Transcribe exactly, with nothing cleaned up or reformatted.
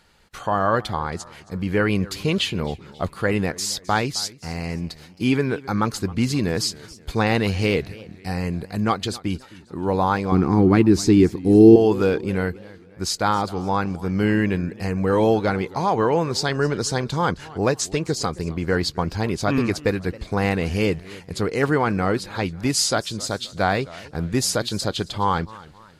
prioritize and be very intentional of creating that space, and even amongst the busyness, plan ahead and, and not just be relying on, oh, wait to see if all the, you know, the stars will align with the moon and, and we're all going to be, oh, we're all in the same room at the same time. Let's think of something and be very spontaneous. I mm. think it's better to plan ahead. And so everyone knows, hey, this such and such day and this such and such a time,